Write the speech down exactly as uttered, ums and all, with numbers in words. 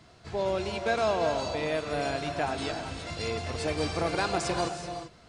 Libero per l'Italia e prosegue il programma. Siamo